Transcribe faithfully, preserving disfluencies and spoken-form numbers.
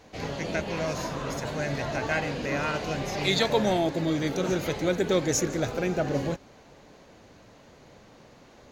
¿Qué espectáculos se pueden destacar en teatro, en cine? Y yo como, como director del festival te tengo que decir que las treinta propuestas